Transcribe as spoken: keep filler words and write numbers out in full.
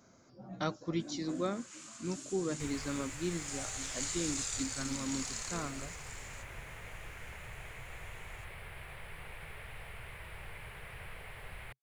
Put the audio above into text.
akurikizwa no kubahiriza amabwiriza agenga ipiganwa mu gutanga